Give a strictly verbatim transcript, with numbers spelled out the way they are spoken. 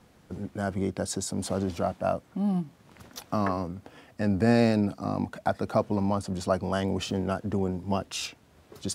navigate that system, so I just dropped out. Mm. Um, and then um, after a couple of months of just like languishing, not doing much, just